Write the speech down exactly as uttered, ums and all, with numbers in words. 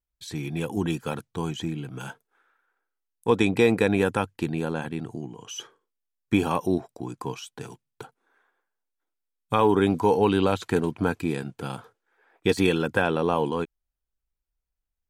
Siin ja uni karttoi silmää. Otin kenkäni ja takkini ja lähdin ulos. Piha uhkui kosteutta. Aurinko oli laskenut mäkien taa, ja siellä täällä lauloi